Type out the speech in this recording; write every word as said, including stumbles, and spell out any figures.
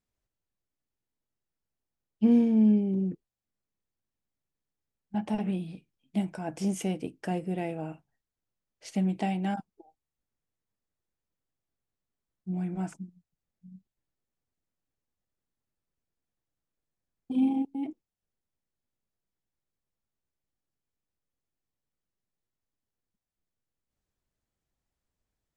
うーん。まあ、旅、なんか人生で一回ぐらいはしてみたいなと思いますね。